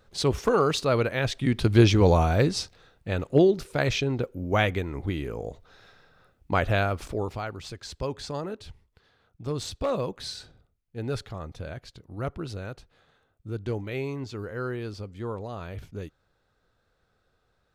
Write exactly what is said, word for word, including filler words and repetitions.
So first, I would ask you to visualize an old-fashioned wagon wheel. Might have four or five or six spokes on it. Those spokes, in this context, represent the domains or areas of your life that